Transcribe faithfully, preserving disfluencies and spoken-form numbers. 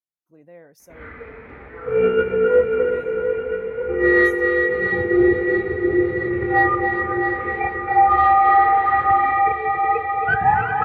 there. So